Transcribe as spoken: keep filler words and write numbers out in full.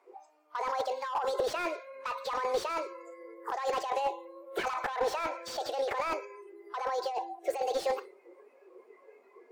آدمایی که ناامید میشن، بدگمان میشن، خدای نکرده طلبکار میشن، شکوه میکنن، آدمایی که تو زندگیشون